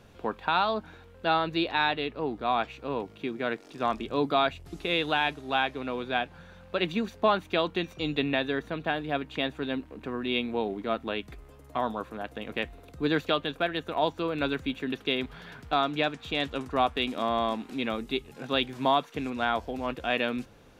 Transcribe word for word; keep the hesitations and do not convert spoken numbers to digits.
Portal. Um, they added, oh gosh, oh, okay, we got a zombie, oh gosh, okay, lag, lag, don't know what's that. But if you spawn skeletons in the nether, sometimes you have a chance for them to redeem, whoa, we got, like, armor from that thing, okay. Wither skeletons, better, this is also another feature in this game. Um, you have a chance of dropping, um, you know, like, mobs can now hold on to items.